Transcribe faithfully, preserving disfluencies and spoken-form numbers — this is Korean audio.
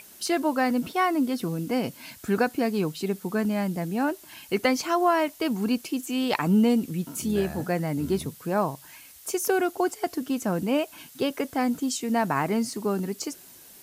욕실 보관은 피하는 게 좋은데 불가피하게 욕실에 보관해야 한다면 일단 샤워할 때 물이 튀지 않는 위치에 네. 보관하는 게 좋고요. 칫솔을 꽂아두기 전에 깨끗한 티슈나 마른 수건으로 칫솔